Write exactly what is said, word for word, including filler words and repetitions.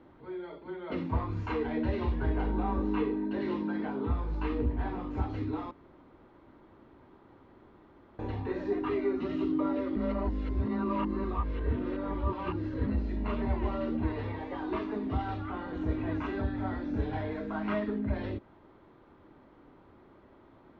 Clean up, clean up. I'm sick. Hey, they gon' think I lost it. They gon' think I lost it. And on top, she lost. This shit big as a suburban, girl. Yellow, yellow, yellow. And she put that work in. I got less than five person. Can't see a person. Hey, if I had to pay.